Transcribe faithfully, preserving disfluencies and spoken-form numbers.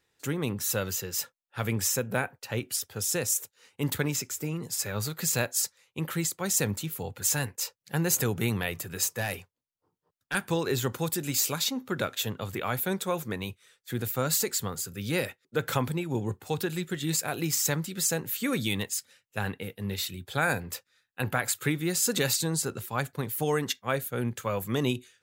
Streaming services. Having said that, tapes persist. In twenty sixteen, sales of cassettes increased by seventy-four percent, and they're still being made to this day. Apple is reportedly slashing production of the iPhone twelve mini through the first six months of the year. The company will reportedly produce at least seventy percent fewer units than it initially planned, and backs previous suggestions that the five point four inch iPhone twelve mini